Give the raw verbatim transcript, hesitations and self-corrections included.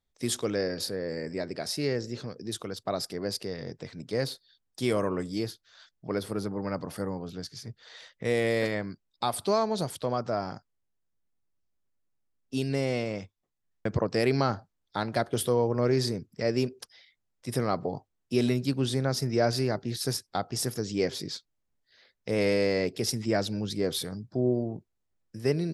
δύσκολες ε, διαδικασίες, δύσκολες παρασκευές και τεχνικές και ορολογίες που πολλές φορές δεν μπορούμε να προφέρουμε, όπως λες και εσύ. Ε, αυτό όμως αυτόματα είναι με προτέρημα, αν κάποιος το γνωρίζει. Δηλαδή, τι θέλω να πω. Η ελληνική κουζίνα συνδυάζει απίστευτες, απίστευτες γεύσεις ε, και συνδυασμούς γεύσεων που δεν,